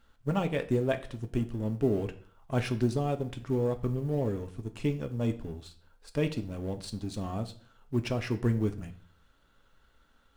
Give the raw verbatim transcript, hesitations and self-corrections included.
When I get the elect of the people on board, I shall desire them to draw up a memorial for the King of Naples, stating their wants and desires, which I shall bring with me.